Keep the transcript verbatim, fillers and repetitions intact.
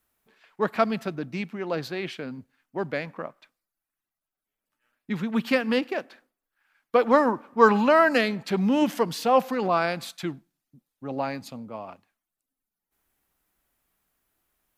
We're coming to the deep realization we're bankrupt. We can't make it. But we're, we're learning to move from self-reliance to reliance on God.